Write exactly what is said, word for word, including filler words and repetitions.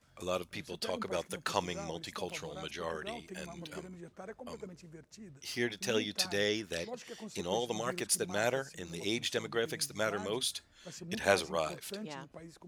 A lot of people Você pega um talk país about the como coming Portugal, eles estão multicultural favoráveis. Portugal majority, tem uma, um and um, pirâmide etária um, completamente invertida. here to tell you Nunca, today that lógico que é in all consequência the do vírus markets que that mata matter, acima in da the age demographics that matter velocidade, most, vai ser it muito has mais arrived. importante Yeah. num país como